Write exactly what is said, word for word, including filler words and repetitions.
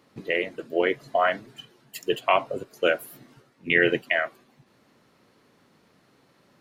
One day the boy climbed to the top of the cliff near the camp.